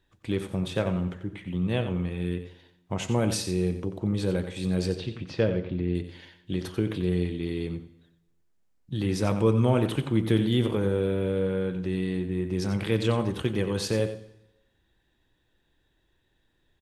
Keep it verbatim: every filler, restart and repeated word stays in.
que les frontières non plus culinaires, mais franchement, elle s'est beaucoup mise à la cuisine asiatique, puis tu sais, avec les, les trucs, les, les, les abonnements, les trucs où ils te livrent euh, des, des, des ingrédients, des trucs, des recettes.